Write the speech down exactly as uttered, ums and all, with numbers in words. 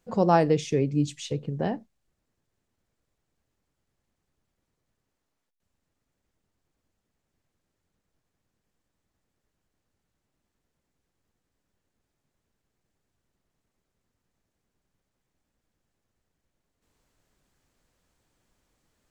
kolaylaşıyor ilginç bir şekilde.